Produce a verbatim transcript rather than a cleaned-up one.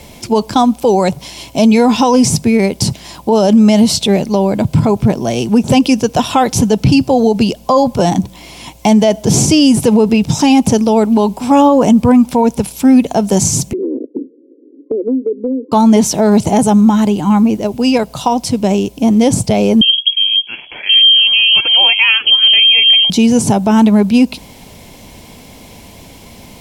will come forth, and your Holy Spirit will administer it, Lord, appropriately. We thank you that the hearts of the people will be open, and that the seeds that will be planted, Lord, will grow and bring forth the fruit of the Spirit on this earth as a mighty army that we are called to be in this day. And Jesus, I bind and rebuke